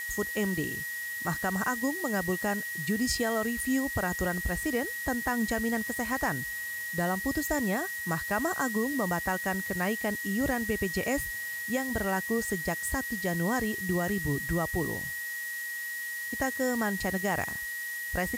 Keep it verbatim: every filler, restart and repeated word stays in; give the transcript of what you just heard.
Mahfud M D. Mahkamah Agung mengabulkan judicial review peraturan Presiden tentang jaminan kesehatan. Dalam putusannya, Mahkamah Agung membatalkan kenaikan iuran B P J S yang berlaku sejak satu Januari dua ribu dua puluh. Kita ke mancanegara. Presiden